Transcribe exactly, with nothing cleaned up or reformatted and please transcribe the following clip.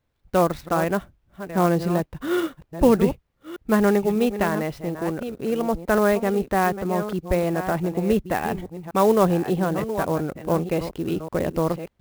torstaina. Mä olin silleen, että podi. Mä en ole niinku mitään edes niinku ilmoittanut eikä mitään, että mä oon kipeänä tai niinku mitään. Mä unohin ihan, että on, on keskiviikko ja tor-